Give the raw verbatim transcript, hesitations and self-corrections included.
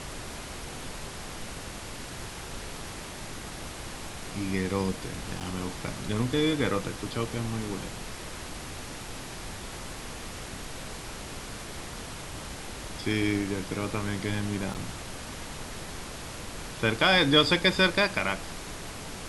Higuerote, déjame buscar. Yo nunca he ido a Higuerote, he escuchado que es muy bueno. Sí, yo creo también que es en Miranda. Cerca de, yo sé que es cerca de Caracas.